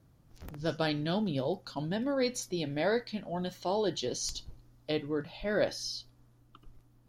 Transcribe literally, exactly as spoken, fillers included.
The binomial commemorates the American ornithologist Edward Harris.